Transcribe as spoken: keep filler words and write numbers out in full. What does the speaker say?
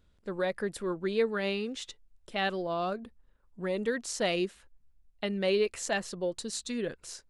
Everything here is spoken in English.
The records were rearranged, cataloged, rendered safe, and made accessible to students.